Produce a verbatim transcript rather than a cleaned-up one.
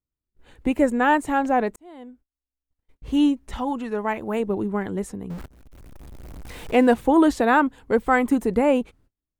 Because nine times out of ten, he told you the right way, but we weren't listening. And the foolish that I'm referring to today